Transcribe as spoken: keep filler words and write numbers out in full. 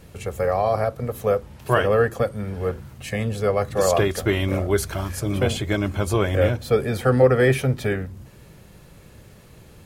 Which if they all happen to flip, right. Hillary Clinton would change the electoral outcome. The states outcome. being yeah. Wisconsin, so, Michigan, and Pennsylvania. Yeah. So is her motivation to